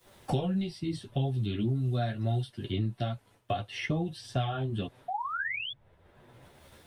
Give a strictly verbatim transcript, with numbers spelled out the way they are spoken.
Cornices of the room were mostly intact, but showed signs of